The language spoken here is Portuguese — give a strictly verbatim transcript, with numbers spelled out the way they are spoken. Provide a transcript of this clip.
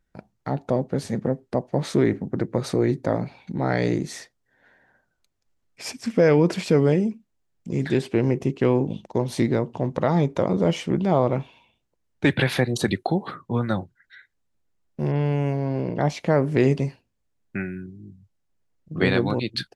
a top, assim, pra, pra possuir, pra poder possuir e tal. Mas se tiver outros também, e Deus permitir que eu consiga comprar, então eu acho da hora. Tem preferência de cor ou não? Hum, acho que a verde, Hum, verde é verde é bonito. bonito.